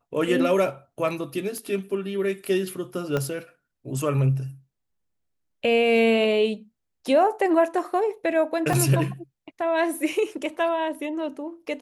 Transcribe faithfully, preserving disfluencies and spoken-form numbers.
Oye, Sí. Laura, cuando tienes tiempo libre, ¿qué disfrutas de hacer usualmente? Eh, yo tengo hartos hobbies, pero ¿En cuéntame un poco serio? qué estabas, qué estabas haciendo tú, qué